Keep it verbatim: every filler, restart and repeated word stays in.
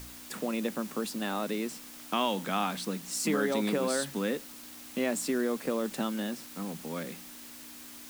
twenty different personalities. Oh gosh, like serial killer. Split. Yeah, serial killer Tumnus. Oh boy.